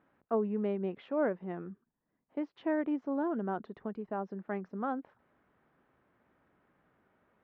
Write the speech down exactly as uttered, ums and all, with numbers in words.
Oh, you may make sure of him. His charities alone amount to twenty thousand francs a month.